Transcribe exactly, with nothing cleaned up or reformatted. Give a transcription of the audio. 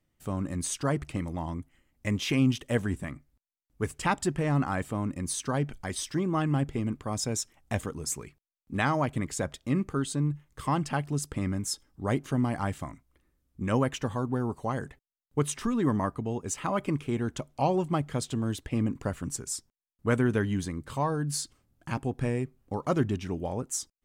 iPhone and Stripe came along and changed everything. With Tap to Pay on iPhone and Stripe, I streamlined my payment process effortlessly. Now I can accept in-person, contactless payments right from my iPhone. No extra hardware required. What's truly remarkable is how I can cater to all of my customers' payment preferences. Whether they're using cards, Apple Pay, or other digital wallets,